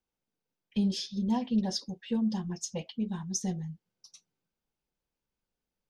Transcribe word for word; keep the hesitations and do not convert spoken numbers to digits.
In China ging das Opium damals weg wie warme Semmeln.